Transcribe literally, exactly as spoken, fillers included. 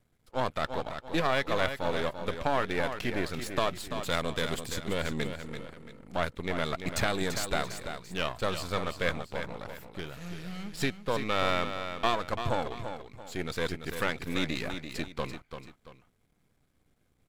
Onhan tää kova. Ihan eka leffa oli jo The Party at Kiddies and Studs, mutta sehän on tietysti sit myöhemmin vaihdettu nimellä Italian Style. Joo. Se oli se semmonen pehmopornoleffa. Kyllä. Sitten on äh, Al Capone. Siinä se esitti Frank Nidia. Sitten on